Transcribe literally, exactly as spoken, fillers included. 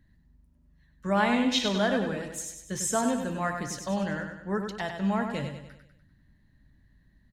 Brian Chaletowitz, the son of the market's owner, worked at the market.